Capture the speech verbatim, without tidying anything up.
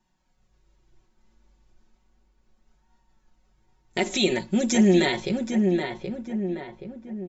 афина ну тебя нафиг